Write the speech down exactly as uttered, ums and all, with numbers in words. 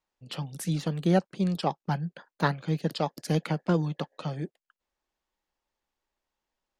從自信嘅一篇作品，但佢嘅作者卻不會讀佢